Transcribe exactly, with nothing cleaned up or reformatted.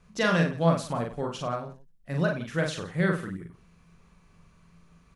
Down at once, my poor child, and let me dress your hair for you."